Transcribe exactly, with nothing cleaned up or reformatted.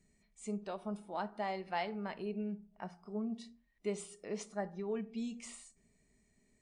sind da von Vorteil, weil man eben aufgrund des Östradiol-Peaks